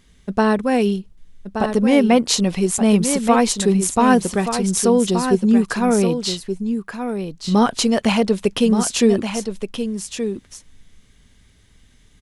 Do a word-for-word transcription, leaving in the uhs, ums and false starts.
a bad way. But the mere mention of his name sufficed to inspire the Breton soldiers with new courage, marching at the head of the king's troops.